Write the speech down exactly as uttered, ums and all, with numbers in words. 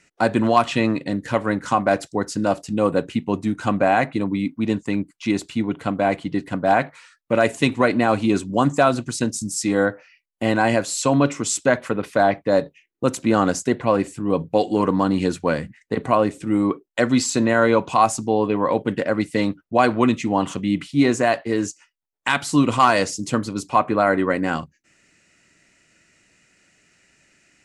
I've been watching and covering combat sports enough to know that people do come back. You know, we we didn't think G S P would come back. He did come back. But I think right now he is one thousand percent sincere. And I have so much respect for the fact that, let's be honest, they probably threw a boatload of money his way. They probably threw every scenario possible. They were open to everything. Why wouldn't you want Khabib? He is at his absolute highest in terms of his popularity right now.